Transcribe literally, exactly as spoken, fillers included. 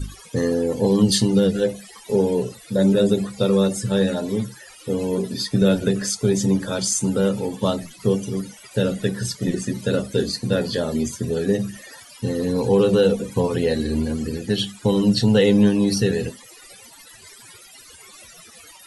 Ee, onun dışında o ben biraz da Kurtlar Vadisi hayranıyım. O Üsküdar'da Kız Kulesi'nin karşısında o bankta oturup bir tarafta Kız Kulesi, bir tarafta Üsküdar Camisi böyle. Ee, orada favori yerlerinden biridir. Onun dışında Eminönü'yü severim.